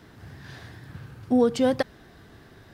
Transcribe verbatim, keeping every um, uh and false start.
我觉得